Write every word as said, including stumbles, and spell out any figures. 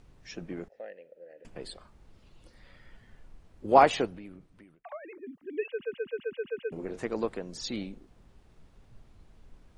should be reclining on the night of Pesach. Why should we be reclining? We're going to take a look and see